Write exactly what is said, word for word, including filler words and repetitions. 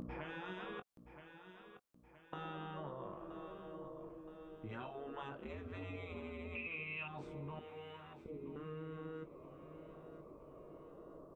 يومئذ يصدر